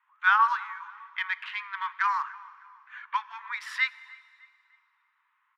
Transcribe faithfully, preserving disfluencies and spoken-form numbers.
value in the kingdom of God. But when we seek